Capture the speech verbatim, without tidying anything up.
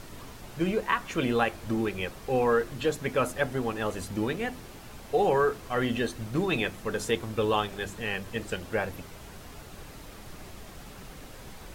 Do you actually like doing it, or just because everyone else is doing it? Or are you just doing it for the sake of belongingness and instant gratification?